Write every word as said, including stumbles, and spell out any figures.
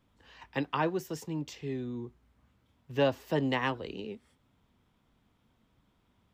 And I was listening to the finale